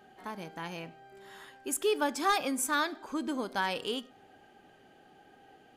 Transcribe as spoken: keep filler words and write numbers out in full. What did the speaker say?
रहता है। इसकी वजह इंसान खुद होता है। एक